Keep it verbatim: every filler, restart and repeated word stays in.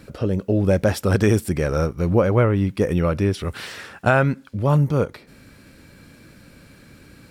pulling all their best ideas together. Where are you getting your ideas from? Um, one book.